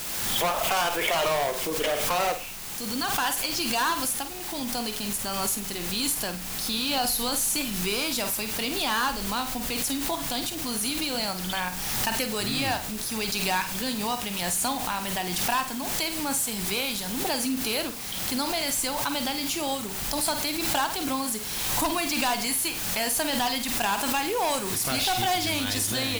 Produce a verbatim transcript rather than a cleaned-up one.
Boa tarde, Carol. Tudo na paz? Tudo na paz. Edgar, você estava me contando aqui antes da nossa entrevista que a sua cerveja foi premiada numa competição importante, inclusive, Leandro, na categoria hum. em que o Edgar ganhou a premiação, a medalha de prata, não teve uma cerveja no Brasil inteiro que não mereceu a medalha de ouro. Então só teve prata e bronze. Como o Edgar disse, essa medalha de prata vale ouro. Explica pra gente isso daí.